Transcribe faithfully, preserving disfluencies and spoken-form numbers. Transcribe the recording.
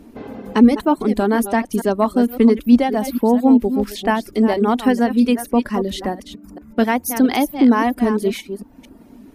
Am Mittwoch und Donnerstag dieser Woche findet wieder das Forum Berufsstart in der Nordhäuser Wiedixburg Halle statt. Bereits zum elften Mal können sich